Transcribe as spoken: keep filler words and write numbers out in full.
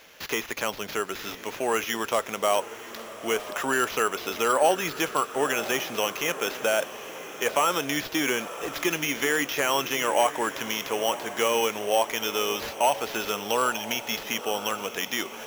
case the counseling services before, as you were talking about with career services. There are all these different organizations on campus that if I'm a new student, it's going to be very challenging or awkward to me to want to go and walk into those offices and learn and meet these people and learn what they do.